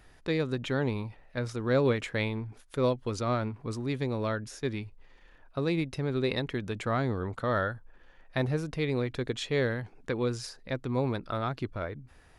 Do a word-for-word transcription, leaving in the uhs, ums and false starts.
Day of the journey, as the railway train Philip was on was leaving a large city, a lady timidly entered the drawing-room car and hesitatingly took a chair that was at the moment unoccupied.